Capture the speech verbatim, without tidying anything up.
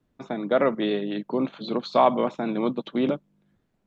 مثلا جرب ي- يكون في ظروف صعبة مثلا لمدة طويلة،